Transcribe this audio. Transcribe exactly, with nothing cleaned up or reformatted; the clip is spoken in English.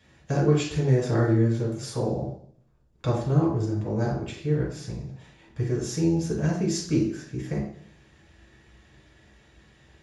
That which timideth our ears of the soul doth not resemble that which heareth seen, because it seems that as he speaks, he thinks.